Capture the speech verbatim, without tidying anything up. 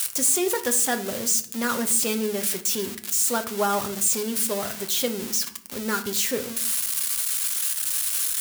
To say that the settlers, notwithstanding their fatigue, slept well on the sandy floor of the chimneys would not be true.